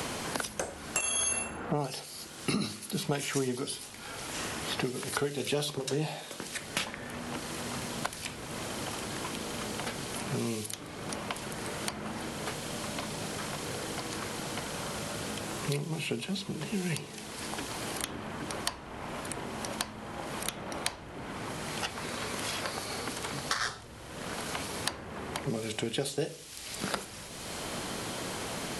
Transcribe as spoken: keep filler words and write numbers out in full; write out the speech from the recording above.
Right, just make sure you've got still got the correct adjustment there. Mm. Not much adjustment here, really. I might just to adjust that.